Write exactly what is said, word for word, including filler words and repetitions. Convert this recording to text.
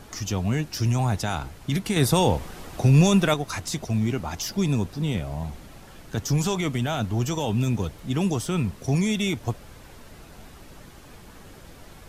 규정을 준용하자 이렇게 해서 공무원들하고 같이 공휴일을 맞추고 있는 것 뿐이에요. 그러니까 중소기업이나 노조가 없는 곳 이런 곳은 공휴일이 법